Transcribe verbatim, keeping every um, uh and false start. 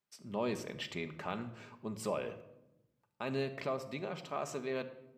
Neues entstehen kann und soll. Eine Klaus-Dinger-Straße wäre